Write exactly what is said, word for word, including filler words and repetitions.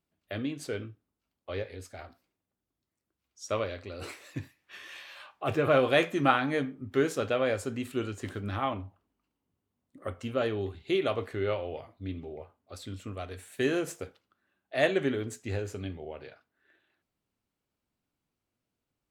er min søn, og jeg elsker ham. Så var jeg glad. Og der var jo rigtig mange bøsser, der var jeg så lige flyttet til København. Og de var jo helt op at køre over min mor, og syntes hun var det fedeste. Alle ville ønske, de havde sådan en mor der.